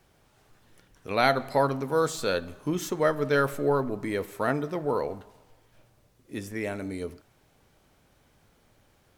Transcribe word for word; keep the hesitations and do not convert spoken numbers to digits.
The latter part of the verse said, "Whosoever therefore will be a friend of the world is the enemy of God."